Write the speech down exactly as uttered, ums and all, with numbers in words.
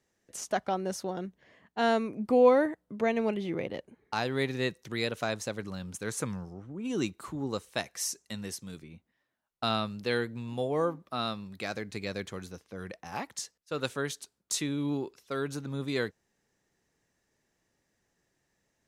stuck on this one. Um, gore, Brendan, what did you rate it? I rated it three out of five severed limbs. There's some really cool effects in this movie. Um, they're more um, gathered together towards the third act. So the first two thirds of the movie are